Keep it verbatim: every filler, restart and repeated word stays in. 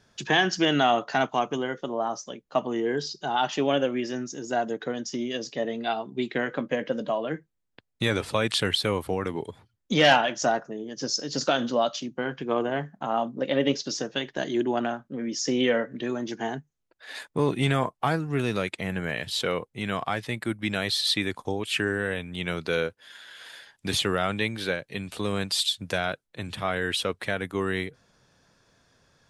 Japan's been uh, kind of popular for the last like couple of years. Uh, actually, one of the reasons is that their currency is getting uh, weaker compared to the dollar. Yeah, the flights are so affordable. Yeah, exactly. It's just it's just gotten a lot cheaper to go there. Um, like anything specific that you'd want to maybe see or do in Japan? Well, you know, I really like anime, so you know, I think it would be nice to see the culture and you know the the surroundings that influenced that entire subcategory